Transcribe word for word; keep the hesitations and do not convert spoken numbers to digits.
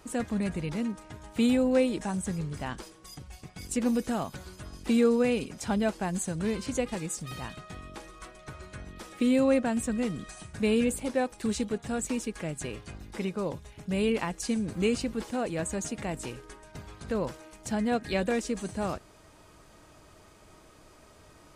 에서 보내드리는 브이오에이 방송입니다. 지금부터 브이오에이 저녁 방송을 시작하겠습니다. 브이오에이 방송은 매일 새벽 두 시부터 세 시까지, 그리고 매일 아침 네 시부터 여섯 시까지, 또 저녁 여덟 시부터